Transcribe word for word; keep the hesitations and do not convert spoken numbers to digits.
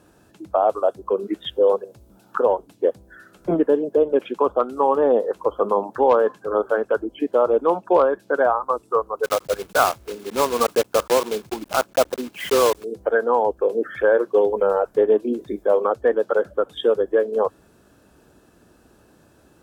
si parla di condizioni croniche. Quindi per intenderci cosa non è e cosa non può essere una sanità digitale, non può essere Amazon della sanità, quindi non una piattaforma in cui a capriccio mi prenoto, mi scelgo una televisita, una teleprestazione diagnostica.